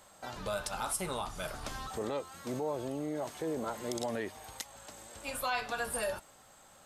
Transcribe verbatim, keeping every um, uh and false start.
but uh, I've seen a lot better. So look, you boys in New York City might need one of these. He's like, what is it?